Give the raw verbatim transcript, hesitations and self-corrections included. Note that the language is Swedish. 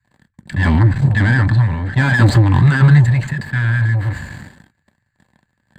Ja, det är redan på samma dag. Ja, redan på samma dag. Nej, men inte riktigt. För